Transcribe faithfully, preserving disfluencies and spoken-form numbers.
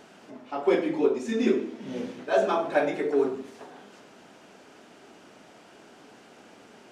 Hakwepi kodi, si ndio? Lazima kutandike kodi.